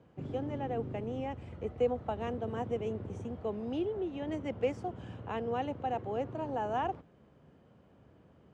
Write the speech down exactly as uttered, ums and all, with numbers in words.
En la región de la Araucanía estemos pagando más de veinticinco mil millones de pesos anuales para poder trasladar